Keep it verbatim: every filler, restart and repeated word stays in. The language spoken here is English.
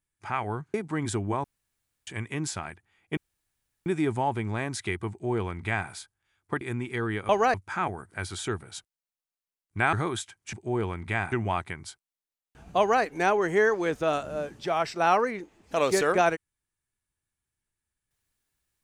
power, it brings a wealth and insight into the evolving landscape of oil and gas, particularly in the area of right. power as a service. Now, your host, Oil and Gas, Watkins. All right, now we're here with uh, uh, Josh Lowry. Hello, Get, sir. Got it.